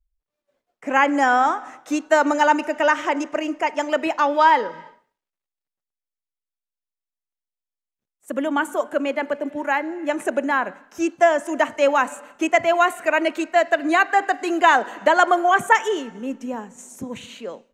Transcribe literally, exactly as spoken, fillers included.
Kerana kita mengalami kekalahan di peringkat yang lebih awal. Sebelum masuk ke medan pertempuran yang sebenar, kita sudah tewas. Kita tewas kerana kita ternyata tertinggal dalam menguasai media sosial.